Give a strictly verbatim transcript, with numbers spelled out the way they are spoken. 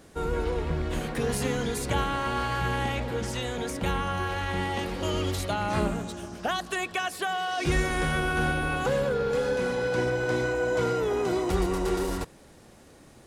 Cause in the sky, cause in the sky full of stars, I think I saw you.